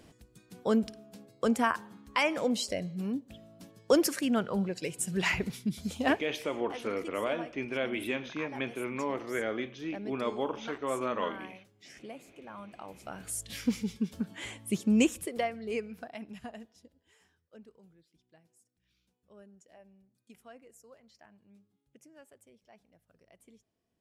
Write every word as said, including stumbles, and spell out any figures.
und unter allen Umständen unzufrieden und unglücklich zu bleiben. Ja? Aquesta borsa de treball tindrà vigència mentre no es realitzi una borsa que la derogui. Schlecht gelaunt aufwachst, sich nichts in deinem Leben verändert und du unglücklich bleibst. Und ähm, die Folge ist so entstanden, beziehungsweise erzähle ich gleich in der Folge, erzähle ich